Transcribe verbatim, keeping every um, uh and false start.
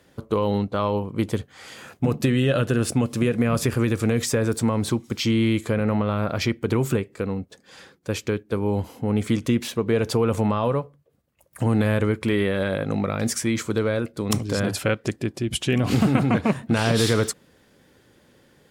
Und auch wieder motiviert, oder das motiviert mich auch sicher wieder für nächste Saison, um am Super-G nochmal eine Schippe drauflegen. Und das ist dort, wo, wo ich viele Tipps probiere zu holen von Mauro. Und er wirklich äh, Nummer eins war von der Welt. Und, die sind äh, nicht fertig, die Tipps, Gino. Nein, das ist eben